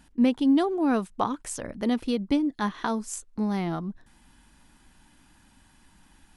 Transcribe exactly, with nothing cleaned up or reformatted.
making no more of Boxer than if he had been a house lamb.